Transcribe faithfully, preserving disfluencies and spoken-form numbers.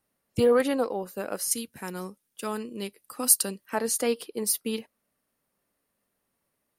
The original author of cPanel, John Nick Koston, had a stake in Speed.